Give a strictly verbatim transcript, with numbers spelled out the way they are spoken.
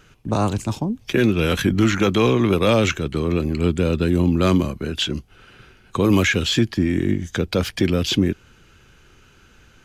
בארץ, נכון? כן, זה היה חידוש גדול ורעש גדול, אני לא יודע עד היום למה בעצם. כל מה שעשיתי, כתבתי לעצמי.